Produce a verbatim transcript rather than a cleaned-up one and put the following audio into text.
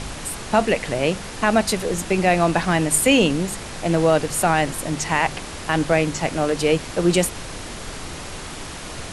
publicly, how much of it has been going on behind the scenes in the world of science and tech and brain technology that we just